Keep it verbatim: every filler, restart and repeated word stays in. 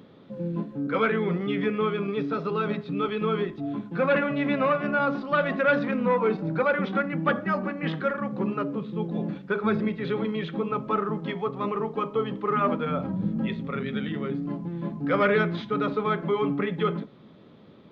Говорю, не виновен, не со зла ведь, но виновить. Говорю, не виновен, а славить разве новость? Говорю, что не поднял бы Мишка руку на ту суку. Так возьмите же вы Мишку на поруки, вот вам руку, а то ведь правда, несправедливость. Говорят, что до свадьбы он придет.